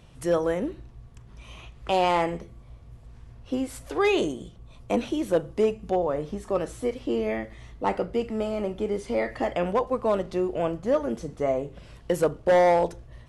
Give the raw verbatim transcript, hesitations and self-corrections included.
Dylan, and he's three, and he's a big boy. He's going to sit here like a big man and get his hair cut. And what we're going to do on Dylan today is a bald